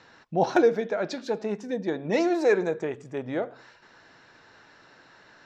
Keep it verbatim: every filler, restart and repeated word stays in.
muhalefeti açıkça tehdit ediyor. Ne üzerine tehdit ediyor?